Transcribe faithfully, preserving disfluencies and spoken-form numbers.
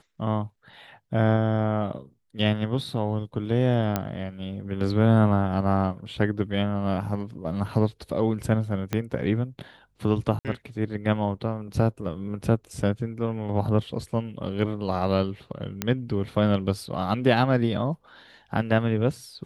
اه. آه يعني بص، هو الكلية يعني بالنسبة لي، أنا أنا مش هكدب يعني، أنا حضرت أنا حضرت في أول سنة سنتين تقريبا. فضلت أحضر مم. كتير الجامعة وبتاع، من ساعة من ساعة السنتين دول ما بحضرش أصلا غير على الف- الميد والفاينل بس. عندي عملي اه عندي عملي بس.